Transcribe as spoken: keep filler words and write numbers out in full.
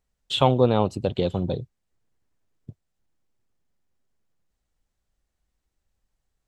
সঙ্গ নেওয়া উচিত আর কি এখন ভাই।